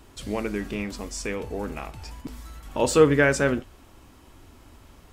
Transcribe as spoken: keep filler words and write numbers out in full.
one of their games on sale or not. Also, if you guys haven't